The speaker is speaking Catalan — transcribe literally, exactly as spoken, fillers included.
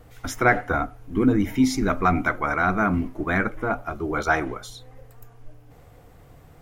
Es tracta d'un edifici de planta quadrada amb coberta a dues aigües.